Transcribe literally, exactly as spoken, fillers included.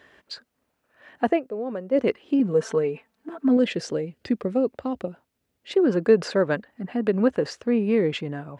I think the woman did it heedlessly, not maliciously, to provoke Papa. She was a good servant, and had been with us three years, you know.